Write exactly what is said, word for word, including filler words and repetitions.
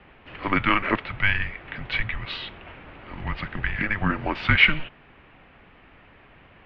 and they don't have to be contiguous. In other words, they can be anywhere in one session,